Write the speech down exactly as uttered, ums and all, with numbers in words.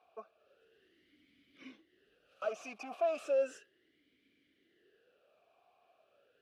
I see two faces.